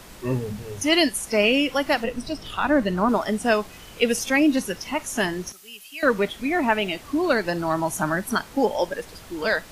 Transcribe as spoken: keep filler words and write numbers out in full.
Mm-hmm. Didn't stay like that, but it was just hotter than normal. And so it was strange as a Texan to leave here, which we are having a cooler than normal summer. It's not cool, but it's just cooler.